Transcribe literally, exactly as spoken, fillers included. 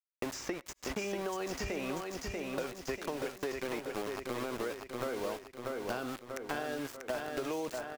in seat T nineteen of the Congress Theatre in Equals. I can remember it very well. Um, and uh, the Lord